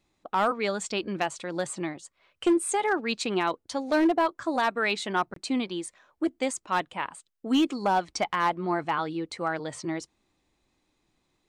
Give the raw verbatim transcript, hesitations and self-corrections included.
Our real estate investor listeners, consider reaching out to learn about collaboration opportunities with this podcast. We'd love to add more value to our listeners.